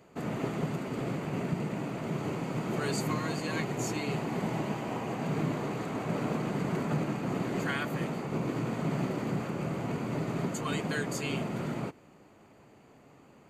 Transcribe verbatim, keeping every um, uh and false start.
For as far as the eye can see, traffic, twenty thirteen.